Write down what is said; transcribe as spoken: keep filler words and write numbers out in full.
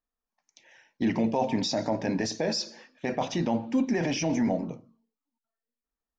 Il comporte une cinquantaine d'espèces réparties dans toutes les régions du monde.